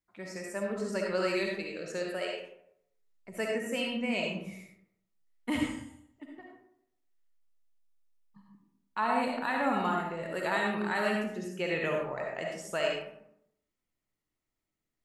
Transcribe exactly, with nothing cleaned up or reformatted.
system, which is like really good for you. So it's like, it's like the same thing. I I don't mind it. Like I'm I like to just get it over with. I just like